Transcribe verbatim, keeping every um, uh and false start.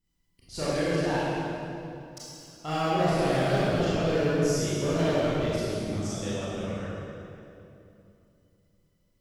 So there's that. Uh, what else do I have? I have a bunch of other, let's see, what do I have updates this week on Sunday left over?